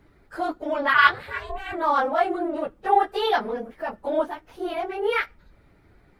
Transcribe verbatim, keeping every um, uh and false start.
คือกูล้างให้แน่นอนเว้ยมึงหยุดจู้จี้กับมึงกับกูสักทีได้ไหมเนี่ย